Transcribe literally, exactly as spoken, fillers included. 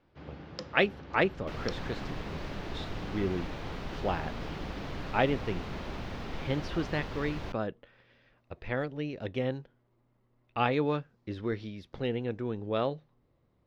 I I thought Chris Christie was really flat. I didn't think Pence was that great, but apparently, again, Iowa is where he's planning on doing well.